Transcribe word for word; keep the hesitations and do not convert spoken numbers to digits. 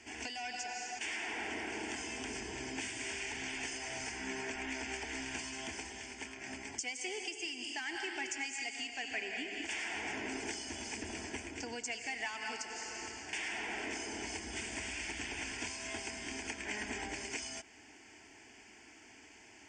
Fallujah. जैसे ही किसी इंसान की परछाई इस लकीर पर पड़ेगी तो वो जलकर राख हो जाए।